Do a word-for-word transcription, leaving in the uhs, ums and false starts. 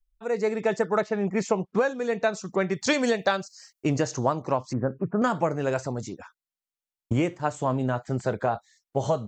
Average agriculture production increased from twelve million tons to twenty-three million tons in just one crop season. इतना बढ़ने लगा, समझिएगा। ये था स्वामीनाथन सर का बहुत